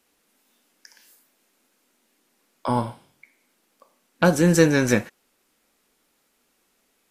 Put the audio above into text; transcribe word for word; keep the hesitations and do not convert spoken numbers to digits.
ああ。あ、全然全然。